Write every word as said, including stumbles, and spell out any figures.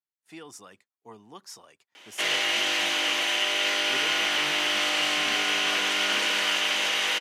feels like, or looks like the same.